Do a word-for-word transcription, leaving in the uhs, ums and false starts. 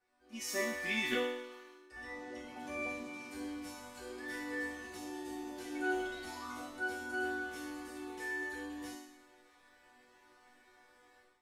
Isso é incrível!